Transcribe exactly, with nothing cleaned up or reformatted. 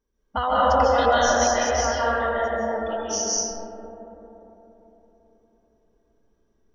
Maud gewann das nächste Mal den Preis.